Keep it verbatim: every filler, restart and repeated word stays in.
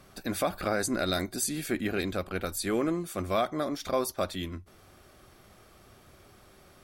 In Fachkreisen erlangte sie für ihre Interpretationen von Wagner- und Strauss-Partien.